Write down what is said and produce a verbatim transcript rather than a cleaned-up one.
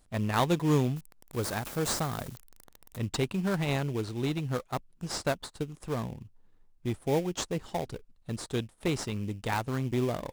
And now the groom was at her side, and taking her hand was leading her up the steps to the throne, before which they halted and stood facing the gathering below.